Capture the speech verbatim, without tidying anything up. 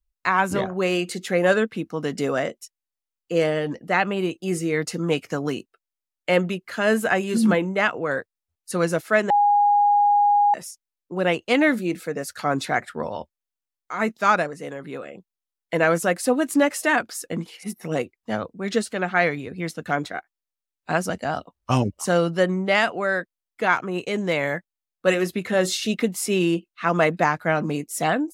as yeah. a way to train other people to do it. And that made it easier to make the leap. And because I used mm-hmm. my network, so as a friend, that when I interviewed for this contract role, I thought I was interviewing. And I was like, so what's next steps? And he's like, no, we're just going to hire you. Here's the contract. I was like, oh. oh. So the network got me in there, but it was because she could see how my background made sense.